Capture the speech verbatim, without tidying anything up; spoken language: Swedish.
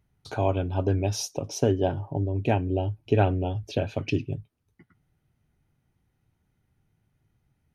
Karlen hade mest att säga om de gamla, granna träfartygen.